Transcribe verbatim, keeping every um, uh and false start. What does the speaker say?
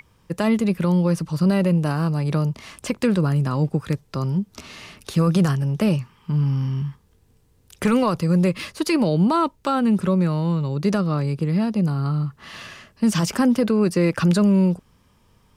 딸들이 그런 거에서 벗어나야 된다 막 이런 책들도 많이 나오고 그랬던 기억이 나는데 음, 그런 것 같아요. 근데 솔직히 뭐 엄마 아빠는 그러면 어디다가 얘기를 해야 되나. 자식한테도 이제 감정